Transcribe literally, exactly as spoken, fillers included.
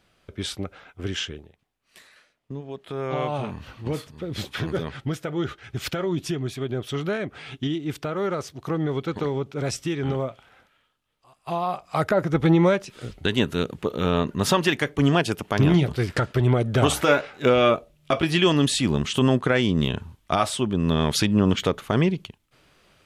написано в решении. Ну вот, а, э... вот да. Мы с тобой вторую тему сегодня обсуждаем, и, и второй раз, кроме вот этого вот растерянного... А, а как это понимать? Да нет, э, э, на самом деле, как понимать, это понятно. Нет, как понимать, да. Просто э, определенным силам, что на Украине, а особенно в Соединенных Штатах Америки,